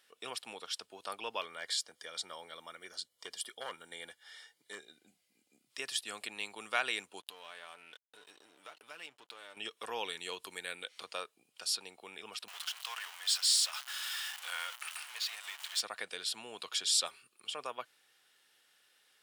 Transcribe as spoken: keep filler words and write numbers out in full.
ilmastonmuutoksesta puhutaan globaalina eksistentiaalisena ongelmana, mitä se tietysti on, niin tietysti jonkin niin kuin väliinputoajan, väliinputoajan rooliin joutuminen tota, tässä niin kuin ilmastonmuutoksen torjumisessa ja siihen liittyvissä rakenteellisissa muutoksissa, sanotaan vaikka